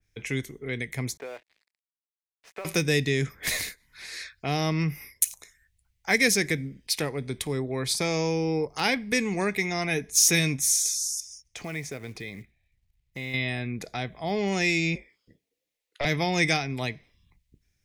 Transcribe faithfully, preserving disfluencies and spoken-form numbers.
the truth when it comes to stuff that they do. um, I guess I could start with the Toy War. So I've been working on it since twenty seventeen, and I've only I've only gotten like